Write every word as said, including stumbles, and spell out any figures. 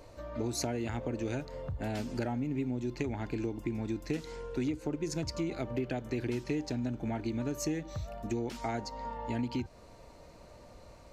बहुत सारे यहाँ पर जो है ग्रामीण भी मौजूद थे, वहाँ के लोग भी मौजूद थे। तो ये फॉरबिसगंज की अपडेट आप देख रहे थे चंदन कुमार की मदद से, जो आज यानी कि